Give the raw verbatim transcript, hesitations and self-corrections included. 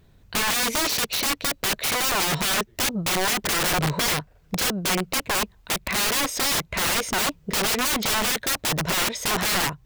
अंग्रेजी शिक्षा के पक्ष में माहौल तब बनना प्रारंभ हुआ जब बेंटिक ने अठारह सौ अट्ठाईस में गवर्नर जनरल का पदभार संभाला।